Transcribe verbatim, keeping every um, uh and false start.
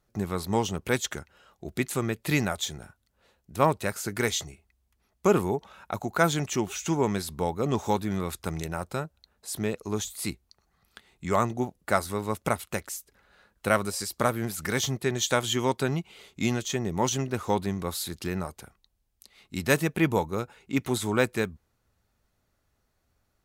невъзможна пречка, опитваме три начина. Два от тях са грешни. Първо, ако кажем, че общуваме с Бога, но ходим в тъмнината, сме лъжци. Йоан го казва в прав текст. Трябва да се справим с грешните неща в живота ни, иначе не можем да ходим в светлината. Идете при Бога и позволете